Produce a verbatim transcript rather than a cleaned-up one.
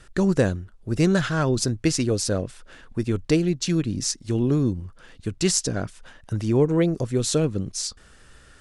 Go then within the house and busy yourself with your daily duties, your loom, your distaff, and the ordering of your servants.